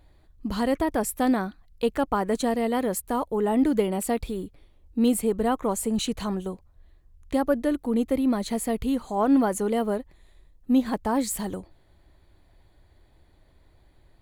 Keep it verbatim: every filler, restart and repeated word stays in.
भारतात असताना एका पादचाऱ्याला रस्ता ओलांडू देण्यासाठी मी झेब्रा क्रॉसिंगशी थांबलो, त्याबद्दल कुणीतरी माझ्यासाठी हॉर्न वाजवल्यावर मी हताश झालो.